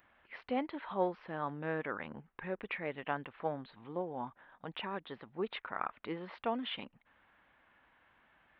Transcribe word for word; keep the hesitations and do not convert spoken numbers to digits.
The extent of wholesale murdering perpetrated under forms of law on charges of witchcraft is astonishing.